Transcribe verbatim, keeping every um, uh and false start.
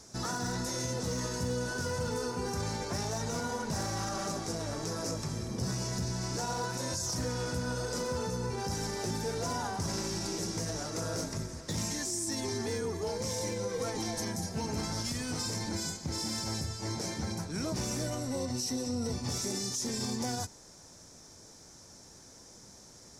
You look into my